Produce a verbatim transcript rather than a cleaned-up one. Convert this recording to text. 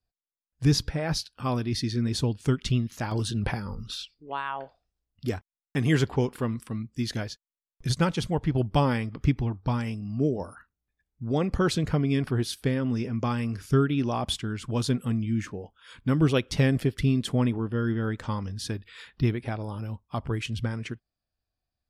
This past holiday season, they sold thirteen thousand pounds. Wow. Yeah. And here's a quote from, from these guys. It's not just more people buying, but people are buying more. One person coming in for his family and buying thirty lobsters wasn't unusual. Numbers like ten, fifteen, twenty were very, very common, said David Catalano, operations manager.